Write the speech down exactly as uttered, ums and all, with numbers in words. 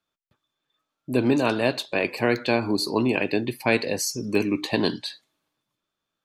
The men are led by a character who is only identified as "the Lieutenant".